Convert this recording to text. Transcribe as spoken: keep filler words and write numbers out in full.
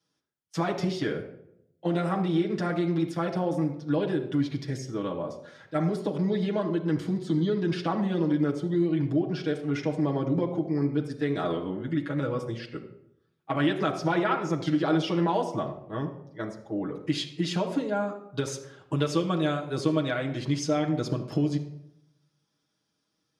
Zwei Tische. Und dann haben die jeden Tag irgendwie zweitausend Leute durchgetestet oder was. Da muss doch nur jemand mit einem funktionierenden Stammhirn und den dazugehörigen Botenstoffen mal drüber gucken und wird sich denken, also wirklich kann da was nicht stimmen. Aber jetzt nach zwei Jahren ist natürlich alles schon im Ausland, ne? Die ganze Kohle. Ich, ich hoffe ja, dass, und das soll man ja, das soll man ja eigentlich nicht sagen, dass man positiv